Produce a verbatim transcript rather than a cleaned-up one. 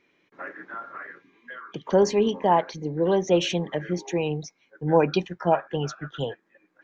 The closer he got to the realization of his dreams, the more difficult things became.